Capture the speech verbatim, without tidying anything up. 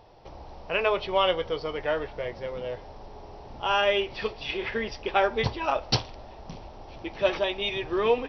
I don't know what you wanted with those other garbage bags that were there. I took Jerry's garbage out because I needed room.